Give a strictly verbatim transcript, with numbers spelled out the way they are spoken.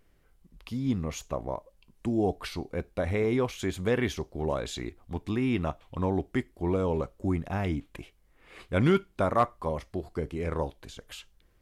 kiinnostava tuoksu, että he ei ole siis verisukulaisia, mutta Liina on ollut pikku Leolle kuin äiti. Ja nyt tämä rakkaus puhkeekin erottiseksi.